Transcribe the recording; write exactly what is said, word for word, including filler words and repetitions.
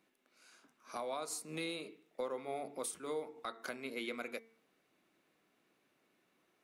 Hawaasni Oromoo Osloo akka inni eeyyama argate